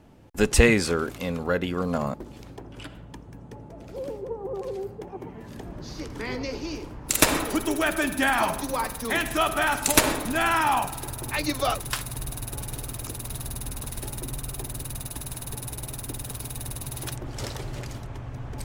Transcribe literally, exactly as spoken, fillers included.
The taser in Ready or Not. Shit, man, they're here. Put the weapon down! What do I do? Hands up, asshole! Now! I give up.